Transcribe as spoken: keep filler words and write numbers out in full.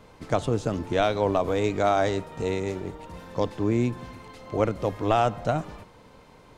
El caso de Santiago, La Vega, este, Cotuí, Puerto Plata,